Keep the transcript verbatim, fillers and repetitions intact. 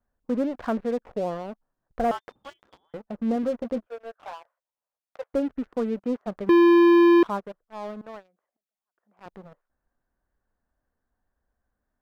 We didn't come here to quarrel, but I want you, as members of the junior class, to think before you do something that causes all annoyance and happiness.